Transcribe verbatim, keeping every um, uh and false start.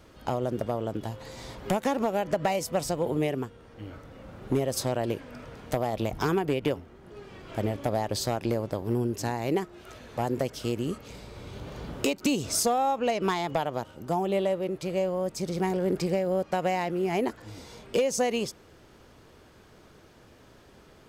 औलन त बाउलन त भर्खर भर्खर त बाइस वर्षको उमेरमा मेरो छोराले तपाईहरुले आमा भेट्यौ भनेर तपाईहरु सर ल्याउँदा हुनुहुन्छ हैन भन्दाखेरि यति सबलाई माया बराबर गाउँलेलाई पनि ठिकै हो छिरिमागले पनि ठिकै हो तपाई हामी हैन यसरी